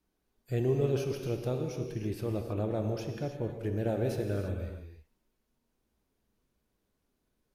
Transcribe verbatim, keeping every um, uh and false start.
En uno de sus tratados utilizó la palabra música por primera vez en árabe.